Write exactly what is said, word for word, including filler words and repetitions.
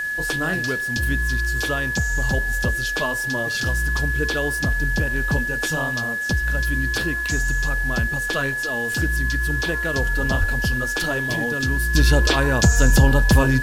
Nein, Raps um witzig zu sein, behauptest, dass es Spaß macht. Ich raste komplett aus, nach dem Battle kommt der Zahnarzt. Greif in die Trickkiste, pack mal ein paar Styles aus. vierzehn geht zum Bäcker, doch danach kam schon das Timeout. Peter lustig hat Eier, sein Sound hat Qualität.